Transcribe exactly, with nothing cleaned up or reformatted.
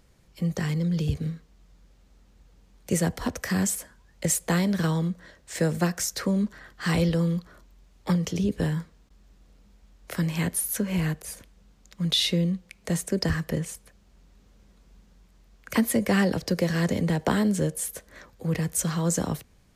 in deinem Leben. Dieser Podcast ist dein Raum für Wachstum, Heilung und Liebe. Von Herz zu Herz. Und schön, dass du da bist. Ganz egal, ob du gerade in der Bahn sitzt oder zu Hause auf